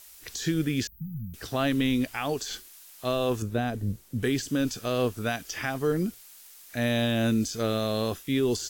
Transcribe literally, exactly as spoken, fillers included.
to the climbing out of that basement of that tavern, and uh, feels